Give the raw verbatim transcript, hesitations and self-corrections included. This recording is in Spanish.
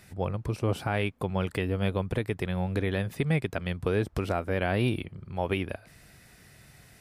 Bueno, pues los hay como el que yo me compré, que tienen un grill encima y que también puedes pues hacer ahí movidas.